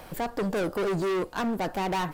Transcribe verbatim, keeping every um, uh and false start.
Pháp tương tự của e u, Anh và Canada.